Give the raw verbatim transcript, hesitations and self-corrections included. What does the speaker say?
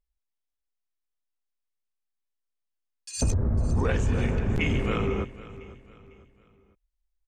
Resident Evil.